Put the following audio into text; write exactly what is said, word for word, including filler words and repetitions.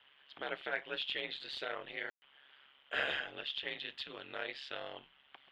As a matter of fact, let's change the sound here. Let's change it to a nice, um,